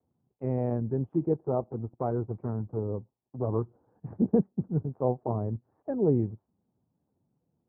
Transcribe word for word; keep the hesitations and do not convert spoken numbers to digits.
And then she gets up, and the spiders have turned to rubber. It's all fine, and leaves.